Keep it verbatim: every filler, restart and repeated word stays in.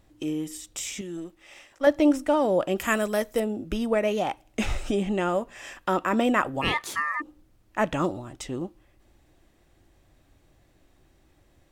is to let things go and kind of let them be where they at. You know, um, I may not want to. I don't want to.